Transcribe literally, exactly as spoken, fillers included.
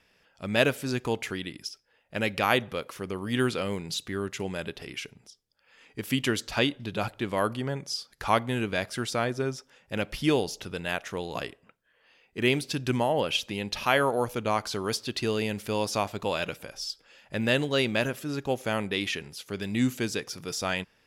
a metaphysical treatise, and a guidebook for the reader's own spiritual meditations. It features tight deductive arguments, cognitive exercises, and appeals to the natural light. It aims to demolish the entire orthodox Aristotelian philosophical edifice, and then lay metaphysical foundations for the new physics of the science.